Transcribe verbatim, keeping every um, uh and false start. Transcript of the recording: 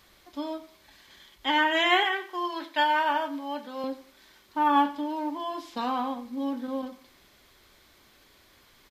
ellenkustámodott, hátul hosszabbodott.